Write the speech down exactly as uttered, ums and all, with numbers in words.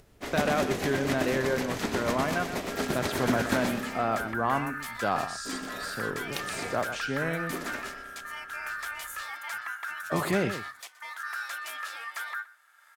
Shout out if you're in that area in North Carolina. That's for my friend uh, Ram Das. So let's stop sharing. Okay.